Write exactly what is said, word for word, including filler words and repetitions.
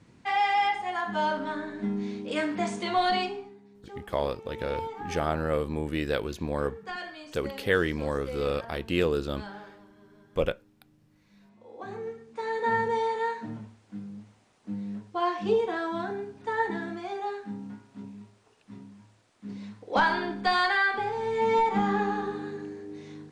You'd call it like a genre of movie that was more, that would carry more of the idealism, but Guantanamera.